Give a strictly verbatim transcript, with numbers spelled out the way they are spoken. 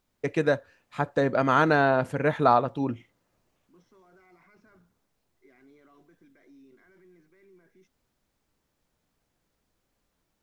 كده، حتى يبقى معانا في الرحلة على طول. بص، هو ده على حسب يعني رغبة الباقيين. انا بالنسبة لي ما فيش